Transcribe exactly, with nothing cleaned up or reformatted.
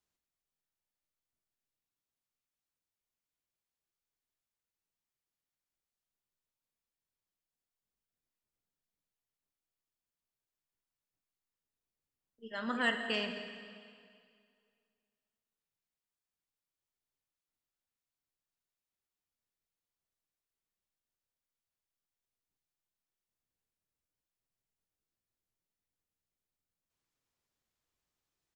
Y vamos a ver qué.